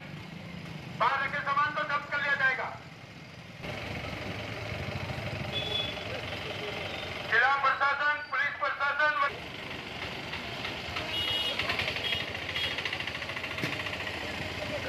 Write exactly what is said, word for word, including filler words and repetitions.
बाहर रखे सामान तो जब्त कर लिया जाएगा। जिला प्रशासन, पुलिस प्रशासन,